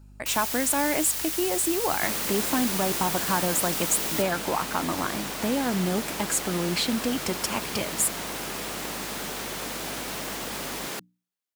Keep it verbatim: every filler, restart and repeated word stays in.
Shoppers are as picky as you are. They find ripe avocados like it's their guac on the line. They are milk expiration date detectives.